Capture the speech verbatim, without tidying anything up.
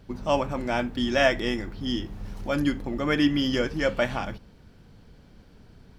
เข้ามาทำงานปีแรกเองอะพี่วันหยุดผมก็ไม่ได้มีเยอะที่จะไปหา